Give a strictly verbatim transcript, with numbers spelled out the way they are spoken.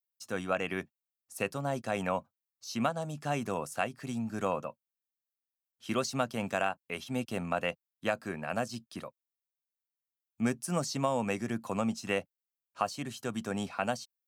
地と言われる瀬戸内海のしまなみ海道サイクリングロード。広島県から愛媛県まで約ななじゅっキロ。むっつの島を巡るこの道で、走る人々に話